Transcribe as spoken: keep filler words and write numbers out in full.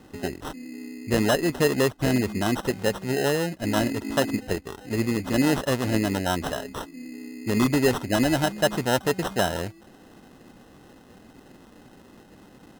Then lightly coat roast pan with non-stick vegetable oil and line it with parchment paper, leaving a generous overhang on the long sides. You'll need to roast one and a half cups of all-purpose flour,